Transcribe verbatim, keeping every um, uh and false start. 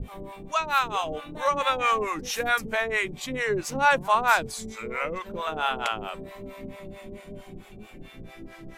Wow! Bravo! Champagne! Cheers! High fives! So clap!